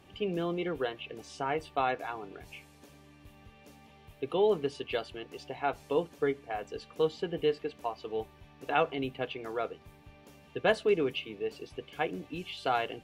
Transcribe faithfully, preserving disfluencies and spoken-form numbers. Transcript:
fifteen millimeter wrench and a size five Allen wrench. The goal of this adjustment is to have both brake pads as close to the disc as possible without any touching or rubbing. The best way to achieve this is to tighten each side until